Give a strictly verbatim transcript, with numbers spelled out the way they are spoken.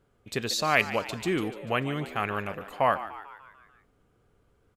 to decide what to do when you encounter another car.